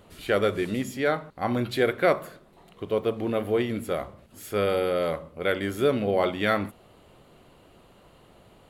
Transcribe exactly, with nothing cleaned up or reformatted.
și-a dat demisia. Am încercat cu toată bunăvoința să realizăm o alianță